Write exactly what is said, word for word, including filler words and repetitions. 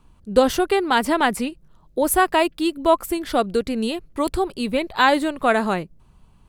দশকের মাঝামাঝি ওসাকায় কিকবক্সিং শব্দটি নিয়ে প্রথম ইভেন্ট আয়োজন করা হয়।